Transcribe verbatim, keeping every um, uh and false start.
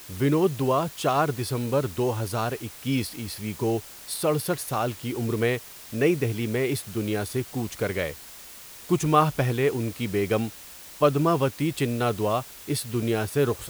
ونود دوا چار دسمبر دو ہزار اکیس عیسوی کو سڑسٹھ سال کی عمر میں نئی دہلی میں اس دنیا سے کوچ کر گئے کچھ ماہ پہلے ان کی بیگم پدماوتی چنا دوا اس دنیا سے رخصت